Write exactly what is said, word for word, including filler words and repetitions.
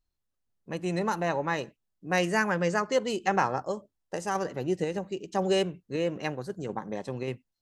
Mày tìm thấy bạn bè của mày, mày ra ngoài mày giao tiếp đi. Em bảo là ơ tại sao lại phải như thế, trong khi trong game game em có rất nhiều bạn bè trong game.